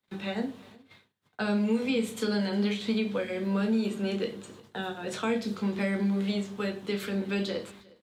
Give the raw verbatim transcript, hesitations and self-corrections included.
Japan, a movie is still an industry where money is needed. Uh, it's hard to compare movies with different budgets.